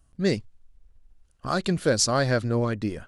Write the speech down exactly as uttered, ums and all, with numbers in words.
Me. I confess I have no idea.